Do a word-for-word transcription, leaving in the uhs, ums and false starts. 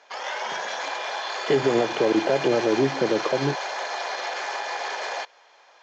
És en l'actualitat la revista de còmics